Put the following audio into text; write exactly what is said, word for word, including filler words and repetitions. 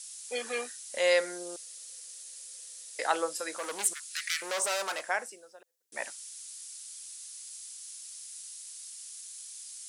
Uh-huh. Eh, Alonso dijo lo mismo, no sabe manejar si no sale primero.